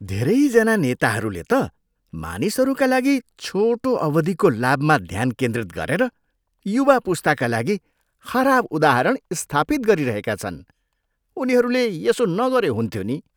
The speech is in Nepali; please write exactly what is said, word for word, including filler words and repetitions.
धेरैजना नेताहरूले त मानिसहरूका लागि छोटो अवधिको लाभमा ध्यान केन्द्रित गरेर युवा पुस्ताका लागि खराब उदाहरण स्थापित गरिरहेका छन्। उनीहरूले यसो नगरे हुन्थ्यो नि।